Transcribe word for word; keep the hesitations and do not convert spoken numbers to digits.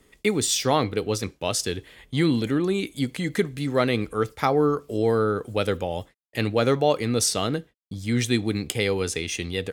It was strong, but it wasn't busted. You literally, you, you could be running Earth Power or Weather Ball, and Weather Ball in the sun usually wouldn't K O Azation. You had to